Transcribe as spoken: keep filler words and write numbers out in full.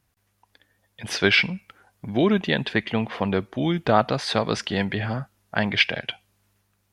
Inzwischen wurde die Entwicklung von der Boole Data Service GmbH eingestellt.